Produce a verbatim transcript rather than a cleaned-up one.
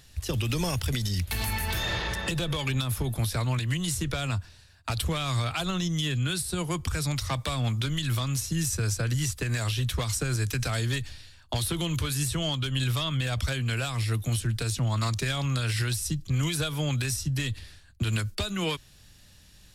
à partir de demain après-midi. Et d'abord une info concernant les municipales. À Thouars, Alain Ligné ne se représentera pas en deux mille vingt-six. Sa liste Énergie Thouarsaise était arrivée en seconde position en deux mille vingt, mais après une large consultation en interne, je cite, « Nous avons décidé de ne pas nous représenter ».